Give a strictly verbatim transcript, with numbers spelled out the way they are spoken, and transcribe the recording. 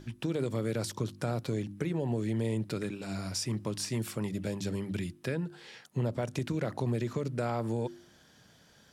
Cultura dopo aver ascoltato il primo movimento della Simple Symphony di Benjamin Britten, una partitura, come ricordavo,